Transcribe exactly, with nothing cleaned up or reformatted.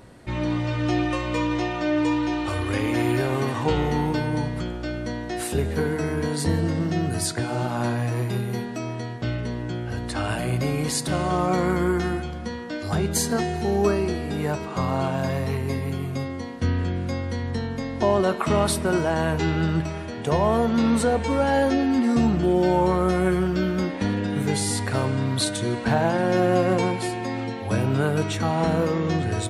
A ray of hope flickers in the sky. A tiny star lights up way up high. All across the land dawns a brand new morn. This comes to pass when a child is